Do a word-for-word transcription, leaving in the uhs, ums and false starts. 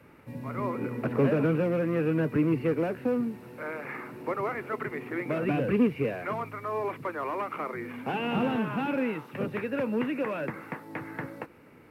Bueno... Escolta, eh? no ens agradaries una primícia, Claxon? Eh... Bueno, va, és una primícia, vinga. Va, va, primícia. Nou entrenador de l'Espanyol, Alan Harris. Ah, Alan Harris! Però si aquest era música, abans.